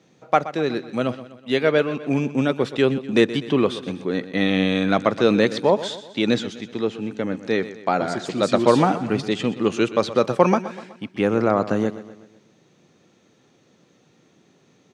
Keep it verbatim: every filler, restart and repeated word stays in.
parte del, bueno, llega a haber un, un, una cuestión de títulos en, en la parte donde Xbox tiene sus títulos únicamente para su plataforma, PlayStation los suyos para su plataforma, y pierde la batalla